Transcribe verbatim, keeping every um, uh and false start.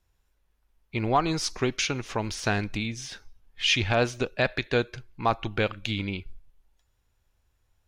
In one inscription from Saintes she has the epithet Matubergini.